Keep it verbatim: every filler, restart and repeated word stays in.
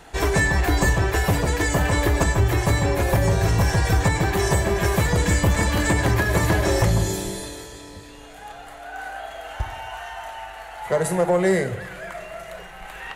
Ευχαριστούμε πολύ.